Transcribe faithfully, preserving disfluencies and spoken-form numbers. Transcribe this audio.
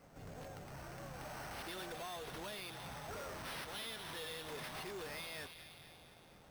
Stealing the ball is Dwayne. Slams it in with two hands.